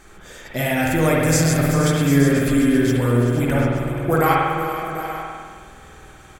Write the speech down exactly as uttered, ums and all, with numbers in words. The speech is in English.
And I feel like this is the first year in a few years where we don't, we're not